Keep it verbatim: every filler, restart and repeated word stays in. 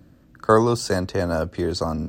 Carlos Santana appears on